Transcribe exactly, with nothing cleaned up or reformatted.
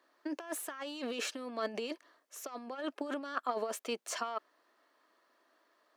सन्त साई विष्णु मन्दिर सम्बलपुरमा अवस्थित छ।